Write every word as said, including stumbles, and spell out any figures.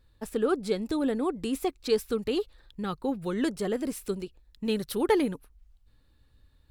అసలు జంతువులను డీసెక్ట్ చేస్తుంటే నాకు వొళ్ళు జలదరిస్తుంది, నేను చూడలేను.